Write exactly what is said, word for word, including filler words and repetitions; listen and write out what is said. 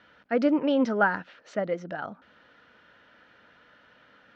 "I didn't mean to laugh," said Isabel.